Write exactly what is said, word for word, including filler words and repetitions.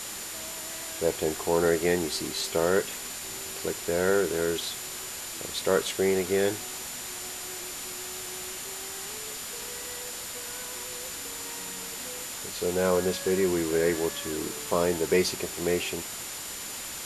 Left hand corner again, you see start. Click there, there's a start screen again. And so now in this video we were able to find the basic information